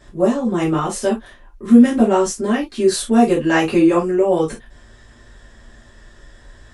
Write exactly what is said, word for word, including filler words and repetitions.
"Well, my master, remember last night you swaggered like a young lord."